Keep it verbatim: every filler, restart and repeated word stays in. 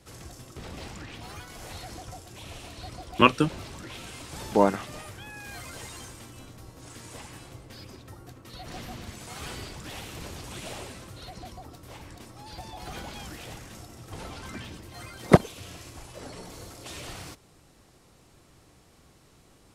Morto. Buono.